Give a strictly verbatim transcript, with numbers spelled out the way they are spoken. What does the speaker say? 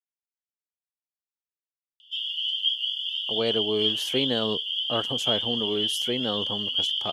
Away to Wolves, three nil, or sorry, at home to Wolves, three nil at home to Crystal Palace.